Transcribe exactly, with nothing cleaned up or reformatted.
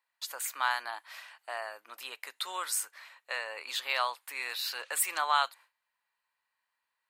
esta semana, uh, no dia catorze, uh, Israel ter assinalado